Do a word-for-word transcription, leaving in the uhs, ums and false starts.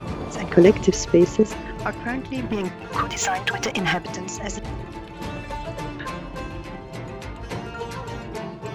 and collective spaces are currently being co-designed with the inhabitants as